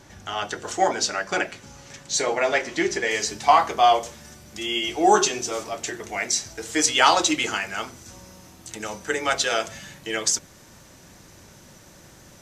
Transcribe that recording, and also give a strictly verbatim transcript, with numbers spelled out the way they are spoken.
uh, to perform this in our clinic. So what I'd like to do today is to talk about the origins of, of trigger points, the physiology behind them, you know, pretty much, uh, you know,